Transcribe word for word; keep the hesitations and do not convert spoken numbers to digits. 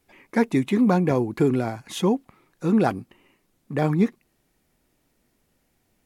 Các triệu chứng ban đầu thường là sốt, ớn lạnh, đau nhức.